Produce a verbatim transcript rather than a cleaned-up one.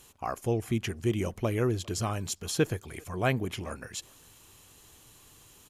Our full-featured video player is designed specifically for language learners.